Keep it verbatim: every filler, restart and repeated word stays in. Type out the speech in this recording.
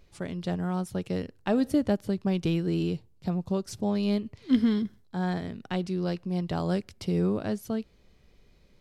for in general as like a, I would say that's like my daily chemical exfoliant. Mm-hmm. Um, I do like Mandelic too as like